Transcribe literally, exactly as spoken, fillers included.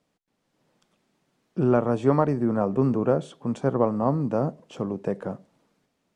La regió meridional d'Hondures conserva el nom de Choluteca.